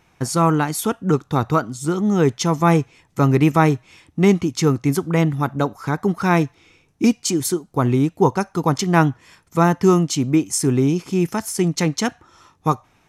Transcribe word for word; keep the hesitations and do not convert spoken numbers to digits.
Do lãi suất được thỏa thuận giữa người cho vay và người đi vay, nên thị trường tín dụng đen hoạt động khá công khai, ít chịu sự quản lý của các cơ quan chức năng và thường chỉ bị xử lý khi phát sinh tranh chấp hoặc